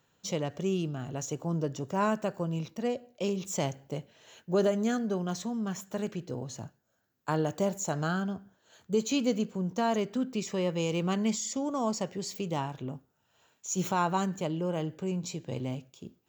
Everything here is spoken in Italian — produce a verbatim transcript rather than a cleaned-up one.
C'è la prima e la seconda giocata con il tre e il sette, guadagnando una somma strepitosa. Alla terza mano decide di puntare tutti i suoi averi, ma nessuno osa più sfidarlo. Si fa avanti allora il principe Lecchi,